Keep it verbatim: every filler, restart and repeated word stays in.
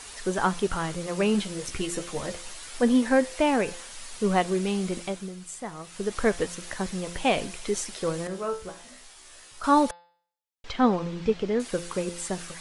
was occupied in arranging this piece of wood, when he heard Fairy, who had remained in Edmund's cell for the purpose of cutting a peg to secure their rope ladder, called in a tone indicative of great suffering.